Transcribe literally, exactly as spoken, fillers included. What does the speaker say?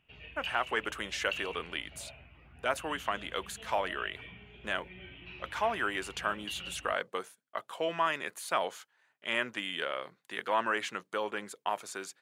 about halfway between Sheffield and Leeds. That's where we find the Oaks Colliery. Now, a colliery is a term used to describe both a coal mine itself and the, uh, the agglomeration of buildings, offices,